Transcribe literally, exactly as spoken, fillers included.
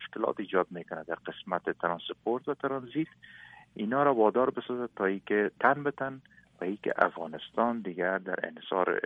مشکلات ایجاد میکنه در قسمت ترانسپورت و ترانزیت. اینا را وادار بسازد تا ای که تن به تن و ای که افغانستان دیگر در انحصار